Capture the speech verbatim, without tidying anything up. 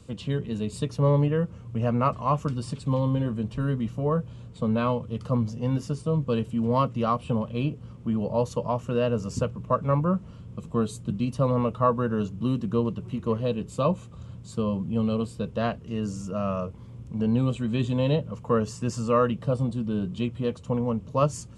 Here is a six millimeter. We have not offered the six millimeter Venturi before, so now it comes in the system. But if you want the optional eight, we will also offer that as a separate part number. Of course, the detail on the carburetor is blue to go with the Pico head itself. So you'll notice that that is uh, the newest revision in it. Of course, this is already custom to the J P X twenty-one Plus